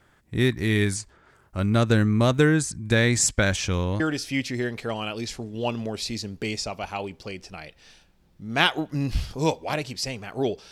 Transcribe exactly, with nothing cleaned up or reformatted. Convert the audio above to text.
It is another Mother's Day special. Here it is future here in Carolina, at least for one more season based off of how we played tonight. Matt, oh, why do I keep saying Matt Rhule?